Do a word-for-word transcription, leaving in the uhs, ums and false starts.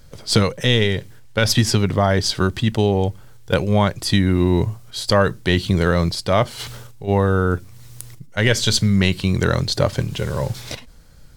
So A, best piece of advice for people that want to start baking their own stuff, or I guess just making their own stuff in general.